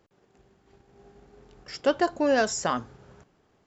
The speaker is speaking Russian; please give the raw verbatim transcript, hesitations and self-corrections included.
что такое оса